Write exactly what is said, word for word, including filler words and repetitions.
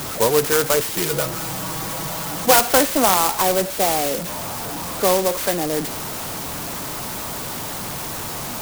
what would your advice be to them? Well, first of all, I would say go look for another